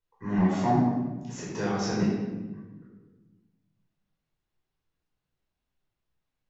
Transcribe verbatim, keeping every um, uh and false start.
Mon enfant, sept heures a sonné.